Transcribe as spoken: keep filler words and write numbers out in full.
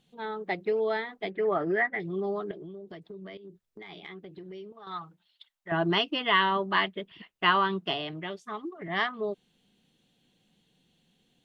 Ngon. Cà chua á, cà chua ự á, đừng mua đừng mua cà chua bi. Cái này ăn cà chua bi đúng không? Rồi mấy cái rau ba rau ăn kèm, rau sống rồi đó mua